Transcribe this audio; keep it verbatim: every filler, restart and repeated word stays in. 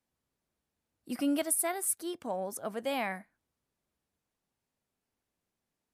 You can get a set of ski poles over there.